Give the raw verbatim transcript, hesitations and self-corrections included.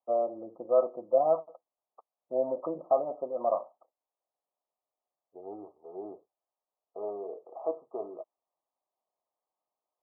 لتجارة الذهب، ومقيم حاليا في الإمارات. جميل جميل. حتة